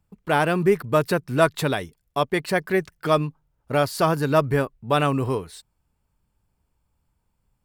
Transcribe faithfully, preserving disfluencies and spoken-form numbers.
प्रारम्भिक बचत लक्ष्यलाई अपेक्षाकृत कम र सहजलभ्य बनाउनुहोस्।